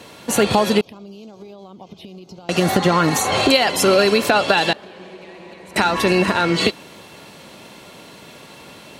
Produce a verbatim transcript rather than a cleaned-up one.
Obviously positive coming in, a real um, opportunity today against the Giants. Yeah, absolutely. We felt that Carlton... Um,